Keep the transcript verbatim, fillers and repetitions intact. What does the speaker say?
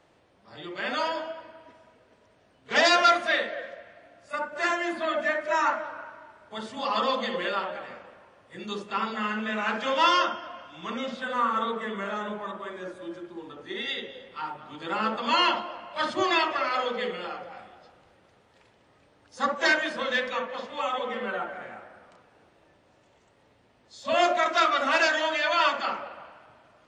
ભાઈઓ બહેનો, ગયા વર્ષે સત્યાવીસો જેટલા પશુ આરોગ્ય મેળા કર્યા. હિન્દુસ્તાનના અન્ય રાજ્યોમાં મનુષ્યના આરોગ્ય મેળાનું પણ કોઈને સૂચતું નથી. આ ગુજરાતમાં પશુના પણ આરોગ્ય મેળા થાય છે. સત્યાવીસો જેટલા પશુ આરોગ્ય મેળા કર્યા. સો કરતા વધારે રોગ એવા હતા